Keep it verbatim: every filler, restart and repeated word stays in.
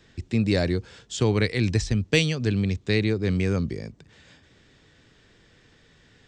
Listín Diario sobre el desempeño del Ministerio de Medio Ambiente.